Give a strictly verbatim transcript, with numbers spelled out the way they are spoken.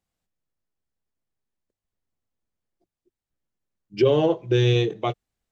Yo de